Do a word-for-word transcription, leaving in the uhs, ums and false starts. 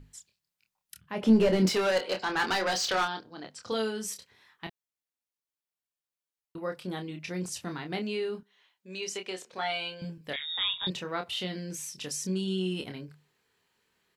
I can get into it if I'm at my restaurant when it's closed. I'm working on new drinks for my menu. Music is playing. There are interruptions, just me and